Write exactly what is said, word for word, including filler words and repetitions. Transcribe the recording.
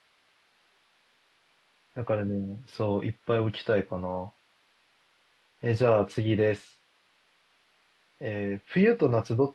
だからね、そう、いっぱい置きたいかな。え、じゃあ次です。えー冬と夏どっ